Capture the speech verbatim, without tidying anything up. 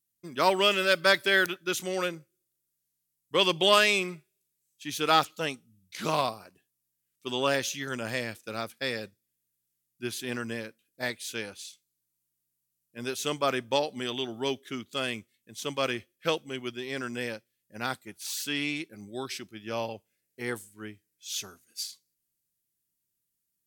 Y'all running that back there this morning? Brother Blaine, she said, I thank God for the last year and a half that I've had this internet access. And that somebody bought me a little Roku thing and somebody helped me with the internet and I could see and worship with y'all every service.